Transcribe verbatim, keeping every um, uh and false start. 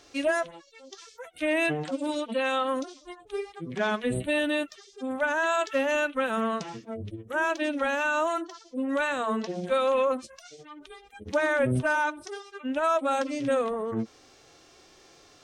Get up, can't cool down. Got me spinning round and round, round and round, round it goes. Where it stops, nobody knows.